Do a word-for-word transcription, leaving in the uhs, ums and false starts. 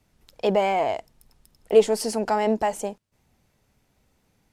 eh ben, les choses se sont quand même passées.